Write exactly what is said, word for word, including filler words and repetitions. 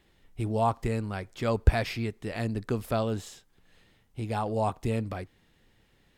He walked in like Joe Pesci at the end of Goodfellas. He got walked in by